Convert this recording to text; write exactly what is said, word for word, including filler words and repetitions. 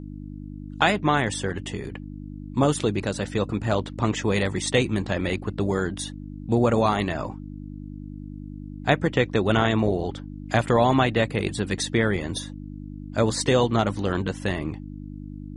I admire certitude, mostly because I feel compelled to punctuate every statement I make with the words, "But what do I know?" I predict that when I am old, after all my decades of experience, I will still not have learned a thing.